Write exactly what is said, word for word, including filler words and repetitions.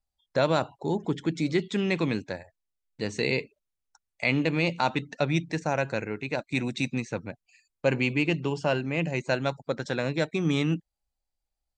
तब आपको कुछ कुछ चीजें चुनने को मिलता है। जैसे एंड में आप इत, अभी इतने सारा कर रहे हो, ठीक है, आपकी रुचि इतनी सब है, पर बीबीए के दो साल में, ढाई साल में आपको पता चलेगा कि आपकी मेन